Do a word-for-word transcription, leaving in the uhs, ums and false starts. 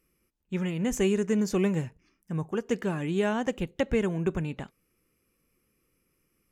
இவனை என்ன செய்யறதுன்னு சொல்லுங்க. நம்ம குலத்துக்கு அழியாத கெட்ட பேரை உண்டு பண்ணிட்டான்.